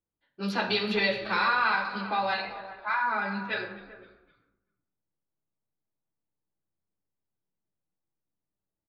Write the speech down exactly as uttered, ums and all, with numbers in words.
Não sabia onde eu ia ficar, com qual área que eu ia ficar, então.